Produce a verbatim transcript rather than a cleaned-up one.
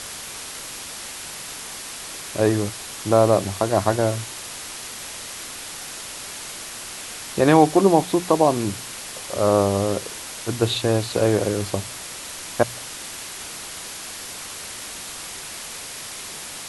ايوه. لا لا، حاجة حاجة. يعني هو كله مبسوط طبعا. آه الدشاش، ايوه ايوه صح.